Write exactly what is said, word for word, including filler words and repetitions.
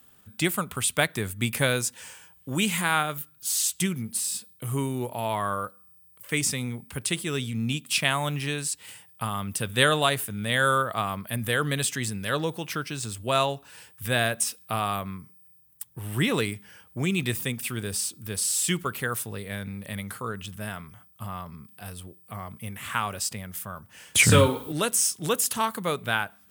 different perspective because we have students who are facing particularly unique challenges um, to their life and their um, and their ministries in their local churches as well. That um, really we need to think through this this super carefully and and encourage them um, as um, in how to stand firm. Sure. So let's let's talk about that